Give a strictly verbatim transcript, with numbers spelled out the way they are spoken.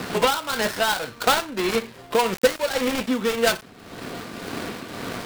va a manejar Candy con Sable y Milky Game.